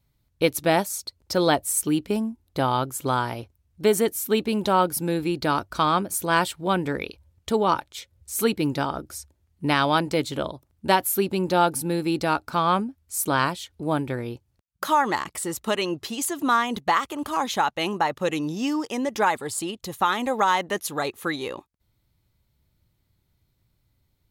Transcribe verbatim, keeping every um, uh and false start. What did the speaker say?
It's best to let sleeping dogs lie. Visit sleepingdogsmovie.com slash Wondery to watch Sleeping Dogs, now on digital. That's sleepingdogsmovie.com slash Wondery. CarMax is putting peace of mind back in car shopping by putting you in the driver's seat to find a ride that's right for you.